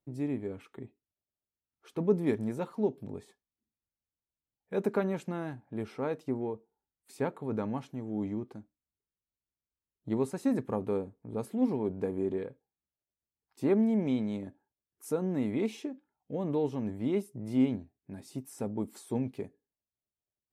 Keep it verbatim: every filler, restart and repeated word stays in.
деревяшкой, чтобы дверь не захлопнулась. Это, конечно, лишает его всякого домашнего уюта. Его соседи, правда, заслуживают доверия. Тем не менее, ценные вещи он должен весь день носить с собой в сумке.